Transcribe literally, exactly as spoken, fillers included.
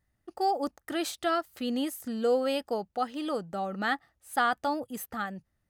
उनको उत्कृष्ट फिनिस लोवेको पहिलो दौडमा सातौँ स्थान।